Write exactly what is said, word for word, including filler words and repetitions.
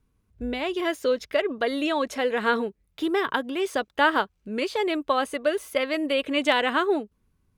मैं यह सोचकर बल्लियों उछल रहा हूँ कि मैं अगले सप्ताह मिशन इम्पॉसिबल सेवन देखने जा रहा हूँ।